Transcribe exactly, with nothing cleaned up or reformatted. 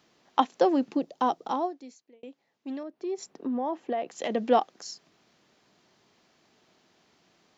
After we put up our display, we noticed more flags at the blocks.